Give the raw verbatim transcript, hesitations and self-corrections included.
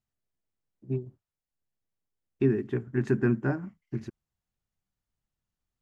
Y, y de hecho, el setenta el